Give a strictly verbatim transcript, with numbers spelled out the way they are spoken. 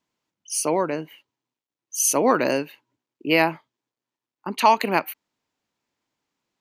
Sort of. Sort of. Yeah. I'm talking about